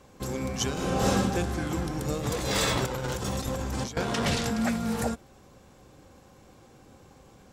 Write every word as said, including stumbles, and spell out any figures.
تتلوها